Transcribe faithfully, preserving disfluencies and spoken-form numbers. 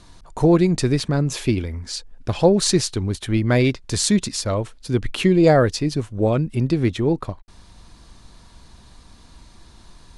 According to this man's feelings, the whole system was to be made to suit itself to the peculiarities of one individual cock.